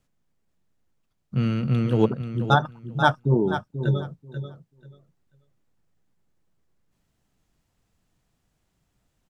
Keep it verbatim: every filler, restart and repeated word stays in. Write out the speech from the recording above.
อืมอืมโอ้โหหนักหนักอยู่แต่ว่า